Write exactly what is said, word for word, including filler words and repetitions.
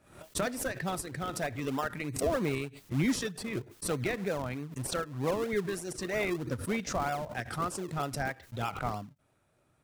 So I just let Constant Contact do the marketing for me, and you should too. So get going and start growing your business today with the free trial at constant contact dot com.